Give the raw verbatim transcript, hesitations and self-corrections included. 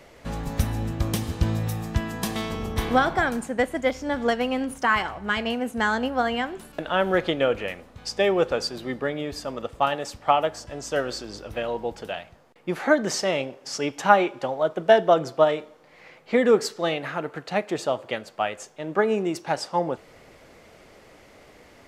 Welcome to this edition of Living in Style. My name is Melanie Williams. And I'm Ricky Nojame. Stay with us as we bring you some of the finest products and services available today. You've heard the saying, sleep tight, don't let the bed bugs bite. Here to explain how to protect yourself against bites and bringing these pests home with